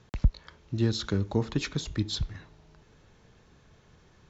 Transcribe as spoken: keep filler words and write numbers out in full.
детская кофточка спицами